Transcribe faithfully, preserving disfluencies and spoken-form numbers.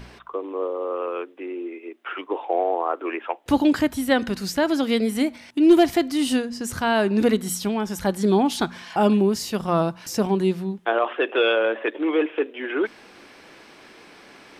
Comme euh, des plus grands adolescents. Pour concrétiser un peu tout ça, vous organisez une nouvelle fête du jeu. Ce sera une nouvelle édition, hein, ce sera dimanche. Un mot sur euh, ce rendez-vous. Alors cette, euh, cette nouvelle fête du jeu,